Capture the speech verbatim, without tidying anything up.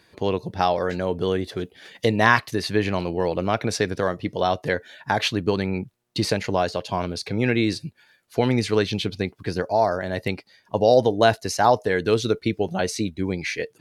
political power and no ability to enact this vision on the world. I'm not going to say that there aren't people out there actually building decentralized autonomous communities and forming these relationships, I think, because there are. And I think of all the leftists out there, those are the people that I see doing shit.